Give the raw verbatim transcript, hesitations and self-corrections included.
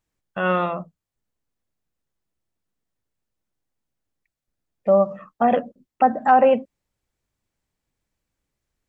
हाँ। तो और पत, और ये